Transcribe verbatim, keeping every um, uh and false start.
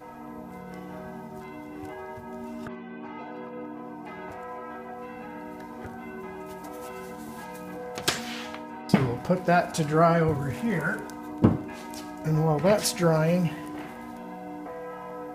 So we'll put that to dry over here, and while that's drying,